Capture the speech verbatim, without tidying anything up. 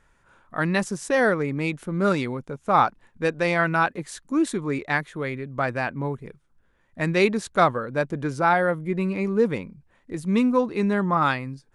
are necessarily made familiar with the thought that they are not exclusively actuated by that motive, and they discover that the desire of getting a living is mingled in their minds